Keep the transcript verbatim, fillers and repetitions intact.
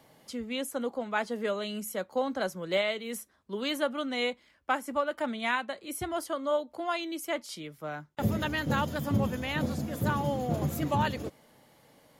Ativista no combate à violência contra as mulheres, Luísa Brunet, participou da caminhada e se emocionou com a iniciativa. É fundamental porque são movimentos que são simbólicos.